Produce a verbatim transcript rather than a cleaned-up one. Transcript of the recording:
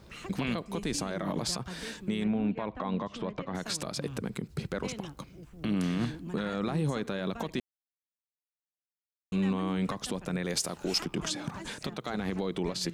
kun mä oon kotisairaalassa, niin mun palkka on kaksituhattakahdeksansataaseitsemänkymmentä peruspalkka. Mm. Lähihoitajalla koti noin kaksituhattaneljäsataakuusikymmentäyksi euroa. Totta kai näihin voi tulla sitten